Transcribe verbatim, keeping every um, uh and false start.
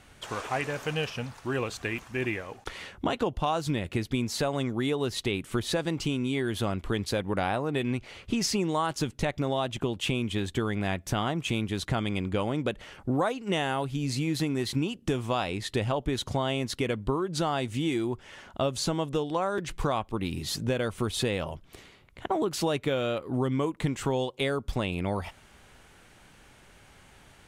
for high-definition real estate video. Michael Posnick has been selling real estate for seventeen years on Prince Edward Island, and he's seen lots of technological changes during that time, changes coming and going. But right now, he's using this neat device to help his clients get a bird's-eye view of some of the large properties that are for sale. Kind of looks like a remote control airplane or